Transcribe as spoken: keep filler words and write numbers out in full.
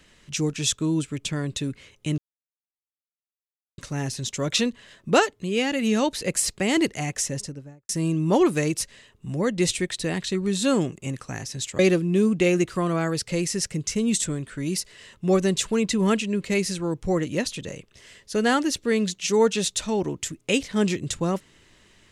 Georgia schools returned to in-class instruction, but he added he hopes expanded access to the vaccine motivates more districts to actually resume in-class instruction. The rate of new daily coronavirus cases continues to increase. More than twenty-two hundred new cases were reported yesterday. So now this brings Georgia's total to eight hundred twelve.